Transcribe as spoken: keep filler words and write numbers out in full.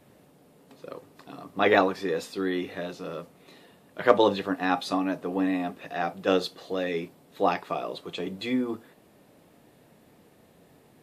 So uh, my Galaxy S three has a, a couple of different apps on it. The Winamp app does play FLAC files, which I do